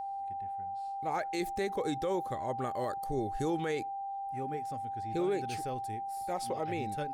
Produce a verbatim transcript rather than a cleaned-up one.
a difference. Like if they got Udoka, I'm like, all right, cool. He'll make. He'll make something because he's under the Celtics. That's what I mean.